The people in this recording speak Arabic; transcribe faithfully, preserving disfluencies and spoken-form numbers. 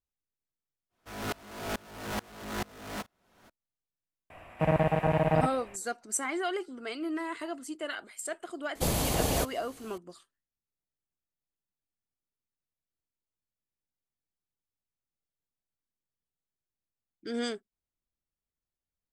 اه بالظبط، بس انا عايزه اقولك بما ان انها حاجه بسيطه، لا بحسها بتاخد وقت كتير قوي قوي قوي في المطبخ. امم.